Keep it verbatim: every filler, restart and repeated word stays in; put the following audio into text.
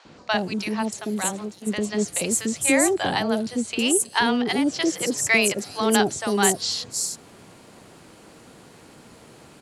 but we do have some relevant business faces here that I love to see. Um, and it's just, it's great. It's blown up so much.